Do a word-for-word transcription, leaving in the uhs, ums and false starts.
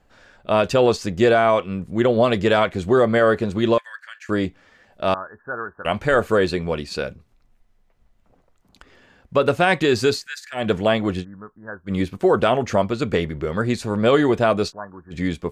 uh, tell us to get out, and we don't want to get out because we're Americans, we love our country, uh, et cetera, et cetera. I'm paraphrasing what he said. But the fact is, this this kind of language has been used before. Donald Trump is a baby boomer. He's familiar with how this language is used before.